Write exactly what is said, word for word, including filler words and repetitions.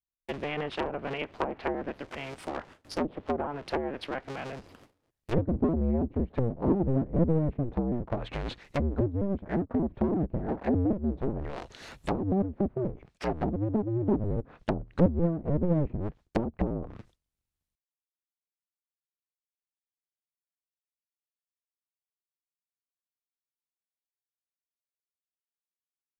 advantage out of an eight-ply tire that they're paying for. So you put on the tire that's recommended. You can find the answers to all of your aviation tire questions in Goodyear's Aircraft Tire Care and Maintenance Manual. Download it for free at w w w dot goodyear aviation dot com.